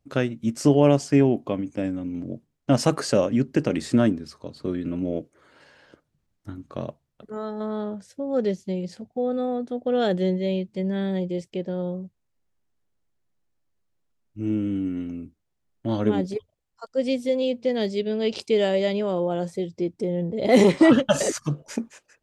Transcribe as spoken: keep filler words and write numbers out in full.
回いつ終わらせようかみたいなのも、なんか作者言ってたりしないんですか？そういうのも、なんか、ああ、そうですね。そこのところは全然言ってないですけど、うーん。まあ、あれも、まあ、じ、確実に言ってるのは自分が生きてる間には終わらせるって言ってるんでそう